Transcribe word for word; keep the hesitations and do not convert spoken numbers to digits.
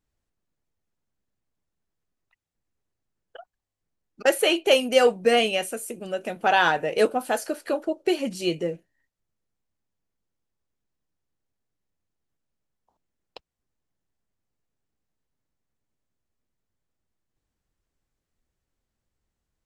Você entendeu bem essa segunda temporada? Eu confesso que eu fiquei um pouco perdida.